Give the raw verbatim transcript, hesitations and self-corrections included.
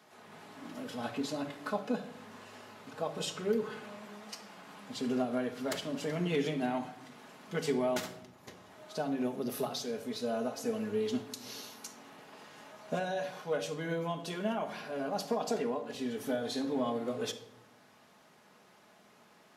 Looks like it's like a copper, a copper screw. Consider that very professional. So I'm using it now pretty well. Standing up with a flat surface there, that's the only reason. Uh, where shall we move on to now? Uh, let's put, I'll tell you what, let's use it fairly simple while we've got this